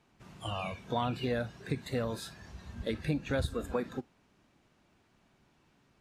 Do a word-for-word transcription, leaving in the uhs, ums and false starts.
uh, blonde hair, pigtails, a pink dress with white polka